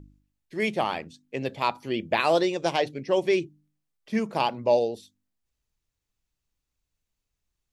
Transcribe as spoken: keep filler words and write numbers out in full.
three times in the top three balloting of the Heisman Trophy, two Cotton Bowls.